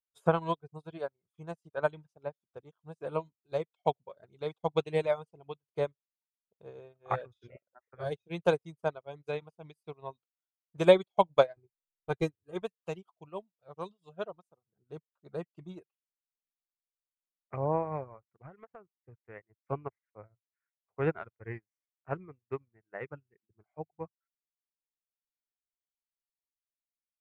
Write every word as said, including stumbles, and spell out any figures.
بس أنا من وجهة نظري يعني في ناس يتقال عليهم مثلًا لعيبة في التاريخ، وناس يتقال لهم لعيبة حقبة، يعني لعيبة حقبة دي اللي هي لعبة مثلًا لمدة كام، آآ عشر سنين مثلًا. عشرين، تلاتين سنة فاهم، زي مثلًا ميسي ورونالدو، دي لعيبة حقبة يعني، لكن لعيبة التاريخ كلّهم رونالدو ظاهرة مثلًا، لعيب لعيب كبير. آه، طب هل مثلًا ت ت يعني تصنّف خوسيه ألفاريز هل من ضمن اللعيبة اللي من الحقبة؟